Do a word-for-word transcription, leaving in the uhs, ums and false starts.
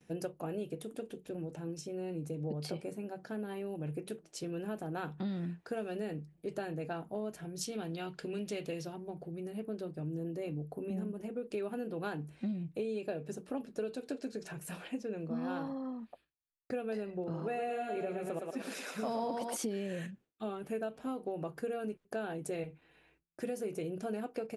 면접관이 이게 쭉쭉쭉쭉 뭐 당신은 이제 뭐 그치. 어떻게 생각하나요? 막 이렇게 쭉 질문하잖아. 음, 그러면은 일단 내가 어 잠시만요. 그 문제에 대해서 한번 고민을 해본 적이 없는데 뭐 고민 음, 한번 해볼게요 하는 동안 음. 에이아이가 옆에서 프롬프트로 쭉쭉쭉쭉 작성을 해주는 거야. 아, 그러면은 뭐 아, 왜 이러면서 막 어, 그치. 어, 대답하고 막 그러니까 이제 그래서 이제 인턴에 합격했